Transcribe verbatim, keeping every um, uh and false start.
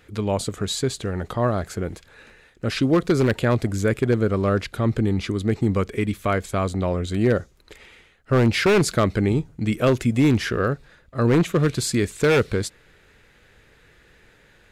the loss of her sister in a car accident. Now, she worked as an account executive at a large company, and she was making about eighty-five thousand dollars a year. Her insurance company, the L T D insurer, arranged for her to see a therapist.